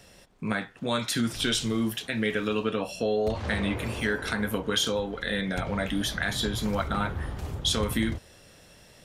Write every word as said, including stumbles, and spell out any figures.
My one tooth just moved and made a little bit of a hole, and you can hear kind of a whistle in, uh, when I do some S's and whatnot. So if you